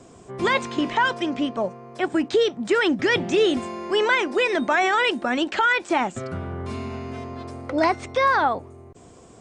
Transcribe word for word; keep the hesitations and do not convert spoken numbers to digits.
Let's keep helping people. If we keep doing good deeds, we might win the Bionic Bunny contest. Let's go.